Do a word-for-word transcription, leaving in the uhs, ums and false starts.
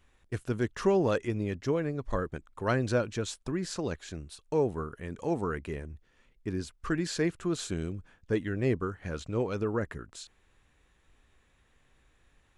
If the Victrola in the adjoining apartment grinds out just three selections over and over again, it is pretty safe to assume that your neighbor has no other records.